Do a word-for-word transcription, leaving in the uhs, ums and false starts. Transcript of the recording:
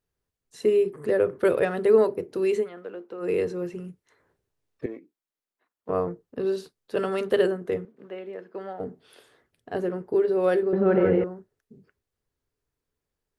Sí, claro, pero obviamente como que tú diseñándolo todo y eso así. Sí. Wow, eso es- suena muy interesante. Deberías como hacer un curso o algo sobre eso.